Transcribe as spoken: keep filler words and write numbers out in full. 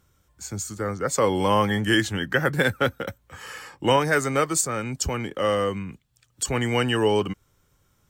since two thousand. That's a long engagement. Goddamn. Long has another son, twenty, um, twenty-one-year-old